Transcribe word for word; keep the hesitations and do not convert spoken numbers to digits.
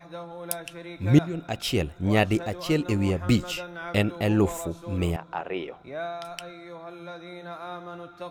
Million achiel nyadi achiel e wi abich en elufu mia ariyo.